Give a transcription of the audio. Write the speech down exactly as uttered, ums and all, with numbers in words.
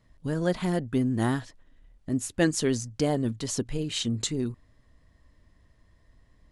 Well, it had been that, and Spencer's den of dissipation, too.